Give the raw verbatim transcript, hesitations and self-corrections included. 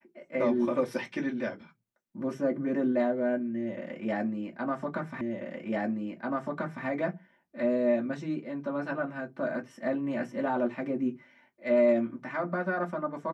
طب ال خلاص احكِ لي اللعبة. بُص يا كبير اللعبة إن يعني أنا أفكّر في ح يعني أنا أفكّر في حاجة آآ ماشي، أنت مثلًا هت هتسألني أسئلة على الحاجة دي، آمم تحاول بقى تعرف أنا بافك